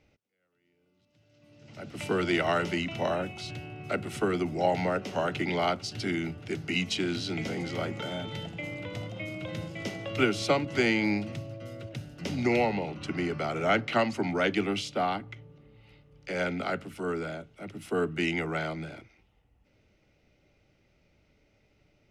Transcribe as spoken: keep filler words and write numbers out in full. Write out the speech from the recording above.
I prefer the R V parks. I prefer the Walmart parking lots to the beaches and things like that. There's something normal to me about it. I come from regular stock, and I prefer that. I prefer being around that.